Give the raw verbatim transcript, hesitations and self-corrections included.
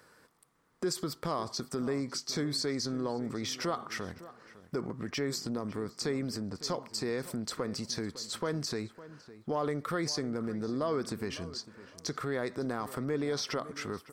This was part of the league's two-season-long restructuring that would reduce the number of teams in the top tier from twenty-two to twenty, while increasing them in the lower divisions to create the now familiar structure of